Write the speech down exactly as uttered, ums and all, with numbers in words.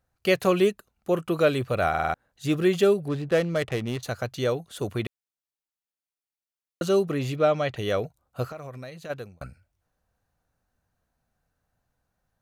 Catholic पर्तुगालीफोरा जिब्रैजौ गुजिदाइन मायथाइनि साखाथियाव सौफैदोंमोन, जिबाजौ ब्रैजिबा मायथाइयाव होखारहरनाय जादोंमोन।